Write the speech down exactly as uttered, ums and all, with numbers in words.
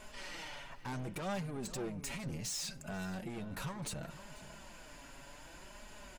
And the guy who was doing tennis, uh, Ian Carter,